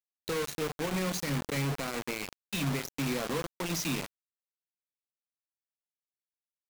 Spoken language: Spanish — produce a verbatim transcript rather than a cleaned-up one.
Tosioponeo se enfrenta al de investigador policía.